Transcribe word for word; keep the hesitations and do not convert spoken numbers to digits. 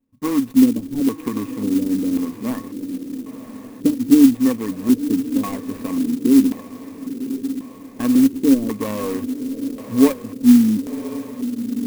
birds never had a traditional landowner's right. That birds never existed prior to someone building it. And that's where I go, what do